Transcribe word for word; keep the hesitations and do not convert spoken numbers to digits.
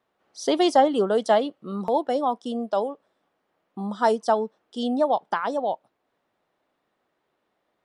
死飛仔撩女仔唔好俾我見到，唔係就見一鑊打一鑊